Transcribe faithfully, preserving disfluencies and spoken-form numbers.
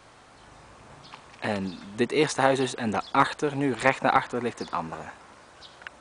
En dit eerste huis is en daarachter, nu recht naar achter, ligt het andere.